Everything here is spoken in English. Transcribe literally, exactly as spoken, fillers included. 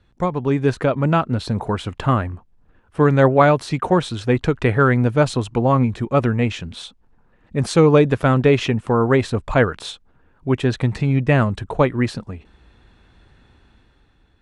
Probably this got monotonous in course of time, for in their wild sea courses they took to harrying the vessels belonging to other nations, and so laid the foundation for a race of pirates, which has continued down to quite recently.